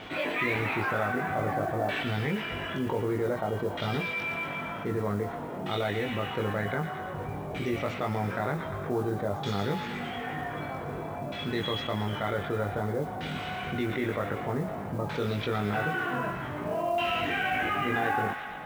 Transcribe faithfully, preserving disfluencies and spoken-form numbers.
నేను తీసుకురాదు అది చెప్పలేస్తున్నాను, ఇంకొక వీడియోలో కథ చెప్తాను. ఇదిగోండి, అలాగే భక్తులు బయట దీపస్తంభం కాడ పూజలు చేస్తున్నారు. దీపస్తంభం కాడ చూడటానికి డ్యూటీలు పట్టుకొని భక్తుల నుంచి ఉన్నారు. వినాయకుడు